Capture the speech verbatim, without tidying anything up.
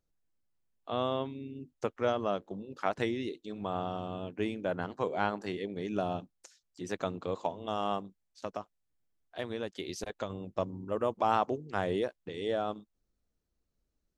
Um, Thực ra là cũng khả thi vậy, nhưng mà riêng Đà Nẵng và Hội An thì em nghĩ là chị sẽ cần cỡ khoảng ờ, sao ta, em nghĩ là chị sẽ cần tầm đâu đó ba bốn ngày á để